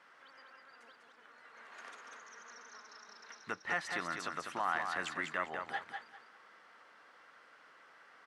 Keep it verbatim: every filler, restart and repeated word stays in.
The pestilence of the flies has redoubled.